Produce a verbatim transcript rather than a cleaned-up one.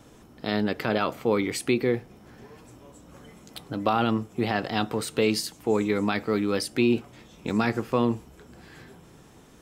and a cutout for your speaker. The bottom you have ample space for your micro U S B, your microphone.